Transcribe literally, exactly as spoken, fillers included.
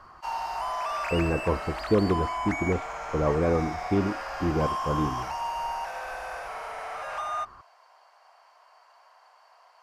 En la confección de los títulos colaboraron Gil y Bertolini.